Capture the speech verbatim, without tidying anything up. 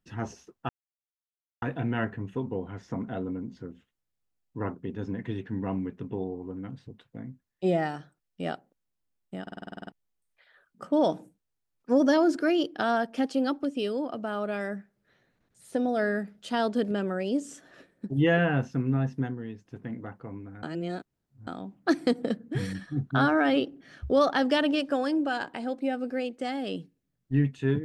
has uh, American football has some elements of rugby, doesn't it? Because you can run with the ball and that sort of thing. Yeah, yeah, yeah. Cool. Well, that was great uh, catching up with you about our similar childhood memories. Yeah, some nice memories to think back on there. Anya. Oh. All right. Well, I've got to get going, but I hope you have a great day. You too.